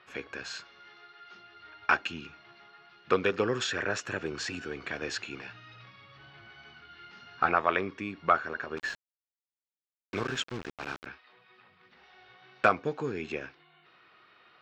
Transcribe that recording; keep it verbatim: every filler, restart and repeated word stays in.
Perfectas. Aquí, donde el dolor se arrastra vencido en cada esquina. Ana Valenti baja la cabeza. No responde palabra. Tampoco ella